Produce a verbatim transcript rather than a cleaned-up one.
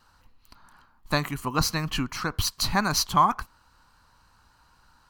Thank you for listening to Tripp's Tennis Talk.